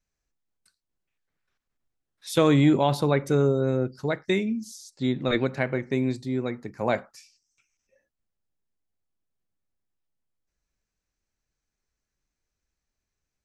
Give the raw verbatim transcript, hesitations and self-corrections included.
So you also like to collect things? Do you like what type of things do you like to collect?